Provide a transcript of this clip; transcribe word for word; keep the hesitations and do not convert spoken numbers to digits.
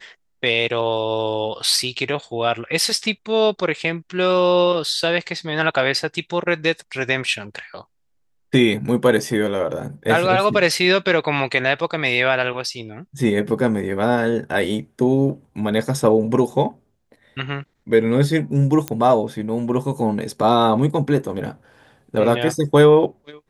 pero sí quiero jugarlo. Ese es tipo, por ejemplo, ¿sabes qué se me viene a la cabeza? Tipo Red Dead Redemption, creo. Sí, muy parecido, la verdad. Es Algo, algo así. parecido, pero como que en la época medieval, algo así, ¿no? Sí, época medieval. Ahí tú manejas a un brujo, Ujú. pero no es un brujo mago, sino un brujo con espada muy completo, mira. La verdad que Ya. este juego